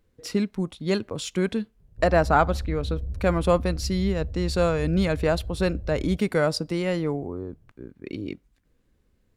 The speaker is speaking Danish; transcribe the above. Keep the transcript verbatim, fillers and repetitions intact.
tilbudt hjælp og støtte af deres arbejdsgiver, så kan man så opvendt sige, at det er så nioghalvfjerds procent, der ikke gør, så det er jo øh,